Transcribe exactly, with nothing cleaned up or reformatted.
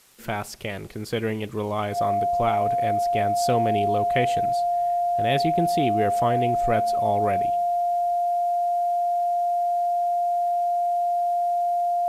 fast scan, considering it relies on the cloud and scans so many locations. And as you can see, we are finding threats already.